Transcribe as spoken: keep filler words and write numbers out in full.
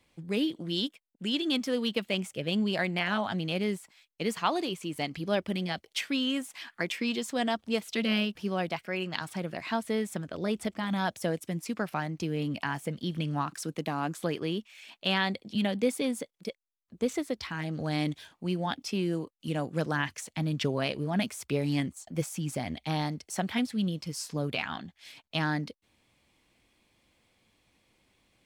Great week. Leading into the week of Thanksgiving, we are now, I mean, it is it is holiday season. People are putting up trees. Our tree just went up yesterday. People are decorating the outside of their houses. Some of the lights have gone up. So it's been super fun doing uh, some evening walks with the dogs lately. And, you know, this is d- this is a time when we want to, you know, relax and enjoy. We want to experience the season. And sometimes we need to slow down. And